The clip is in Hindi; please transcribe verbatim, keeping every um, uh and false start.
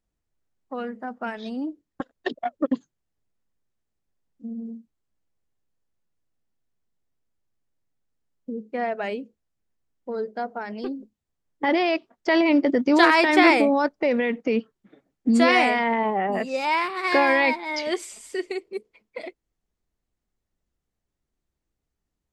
खोलता पानी। हम्म, ये क्या है भाई? खोलता पानी। अरे एक चल हिंट देती हूँ, वो उस चाय टाइम पे चाय। बहुत फेवरेट थी। चाय। Yes, correct. यस।